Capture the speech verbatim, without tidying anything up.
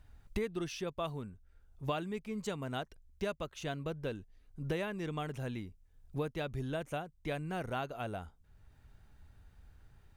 ते दृश्य पाहून वाल्मिकींच्या मनात त्या पक्ष्यांबद्दल दया निर्माण झाली व त्या भिल्लाचा त्यांना राग आला.